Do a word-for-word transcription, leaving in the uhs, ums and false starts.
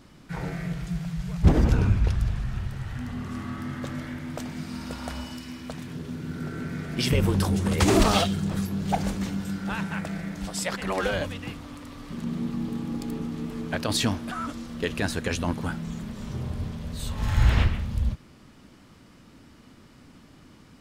Je vais vous trouver. Encerclons-le. Attention, quelqu'un se cache dans le coin.